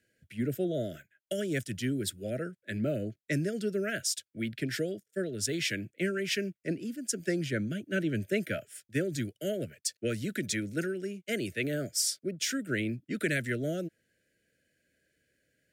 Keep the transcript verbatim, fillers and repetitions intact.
Beautiful lawn. All you have to do is water and mow, and they'll do the rest. Weed control, fertilization, aeration, and even some things you might not even think of. They'll do all of it, while you can do literally anything else. With TruGreen, you can have your lawn